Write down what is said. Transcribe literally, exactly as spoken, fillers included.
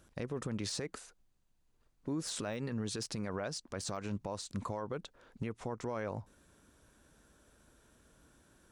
April twenty-sixth, Booth slain in resisting arrest by Sergeant Boston Corbett near Port Royal.